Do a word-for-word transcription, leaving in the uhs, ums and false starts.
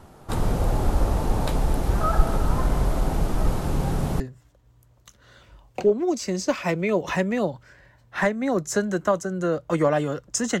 我目前是还没有还没有还没有真的到真的哦，有啦有之前